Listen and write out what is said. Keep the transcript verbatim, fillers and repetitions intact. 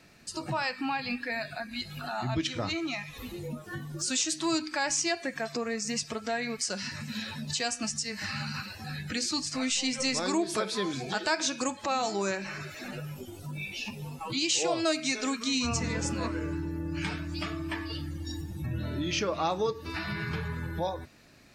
Вступает маленькое объявление. Существуют кассеты, которые здесь продаются, в частности, присутствующие здесь группы, а также группа Алоэ. И еще О. многие другие интересные. Еще, а вот по,